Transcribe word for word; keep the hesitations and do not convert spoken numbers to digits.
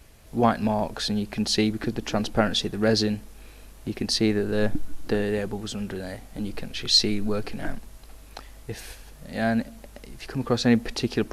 white marks, and you can see, because of the transparency of the resin, you can see that the, the air bubbles under there, and you can actually see working out. If and if you come across any particular